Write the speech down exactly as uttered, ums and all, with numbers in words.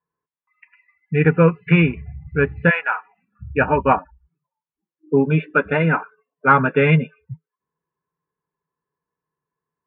Need to go T. Retsena. Yehovah. Umishpateya. Lamadani.